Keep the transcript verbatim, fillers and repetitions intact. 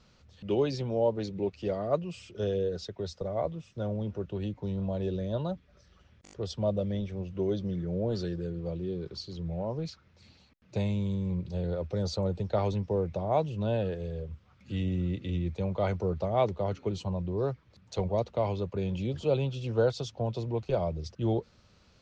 dois imóveis bloqueados, é, sequestrados, né, um em Porto Rico e um em Maria Helena, aproximadamente uns dois milhões aí deve valer esses imóveis. Tem é, apreensão, tem carros importados, né, é, e, e tem um carro importado, carro de colecionador, são quatro carros apreendidos, além de diversas contas bloqueadas. E o